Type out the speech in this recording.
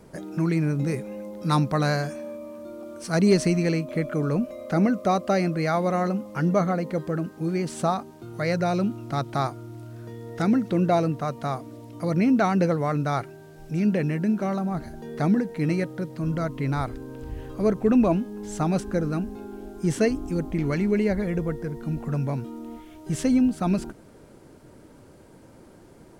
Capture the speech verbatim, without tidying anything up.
நூலிலிருந்து நாம் பல அரிய செய்திகளை கேட்க உள்ளோம். தமிழ் தாத்தா என்று யாவராலும் அன்பாக அழைக்கப்படும் உவே சா வயதாலும் தாத்தா, தமிழ் தொண்டாலும் தாத்தா. அவர் நீண்ட ஆண்டுகள் வாழ்ந்தார். நீண்ட நெடுங்காலமாக தமிழுக்கு இணையற்ற தொண்டாற்றினார். அவர் குடும்பம் சமஸ்கிருதம், இசை இவற்றில் வழி வழியாக ஈடுபட்டிருக்கும் குடும்பம். இசையும் சமஸ்கிருதம்